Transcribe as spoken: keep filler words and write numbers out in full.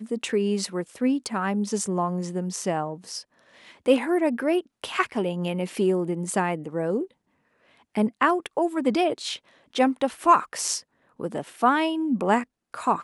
the trees were three times as long as themselves. They heard a great cackling in a field inside the road, and out over the ditch jumped a fox with a fine black cock.